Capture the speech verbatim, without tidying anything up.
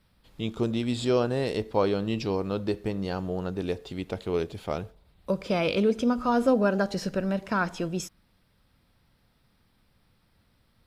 in condivisione e poi ogni giorno depenniamo una delle attività che volete fare. Ok, e l'ultima cosa, ho guardato i supermercati, ho visto